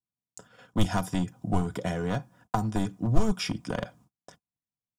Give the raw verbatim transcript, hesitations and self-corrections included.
We have the work area and the worksheet layer.